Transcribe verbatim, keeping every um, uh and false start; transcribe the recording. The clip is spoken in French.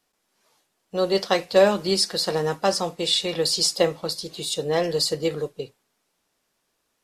Nos détracteurs disent que cela n'a pas empêché le système prostitutionnel de se développer.